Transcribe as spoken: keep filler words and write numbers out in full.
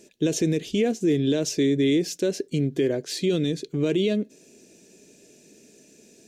Las energías de enlace de estas interacciones varían